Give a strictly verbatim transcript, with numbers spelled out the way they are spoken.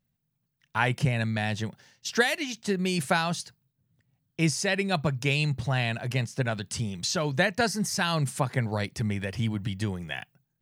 I can't imagine. Strategy to me, Faust, is setting up a game plan against another team. So that doesn't sound fucking right to me that he would be doing that.